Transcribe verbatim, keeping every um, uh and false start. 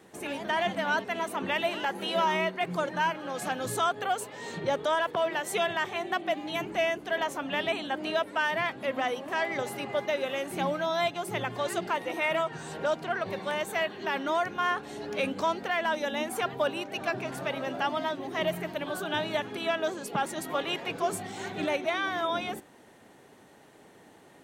Facilitar el debate en la Asamblea Legislativa es recordarnos a nosotros y a toda la población la agenda pendiente dentro de la Asamblea Legislativa para erradicar los tipos de violencia. Uno de ellos el acoso callejero, el otro lo que puede ser la norma en contra de la violencia política que experimentamos las mujeres que tenemos una vida activa en los espacios políticos, y la idea de hoy es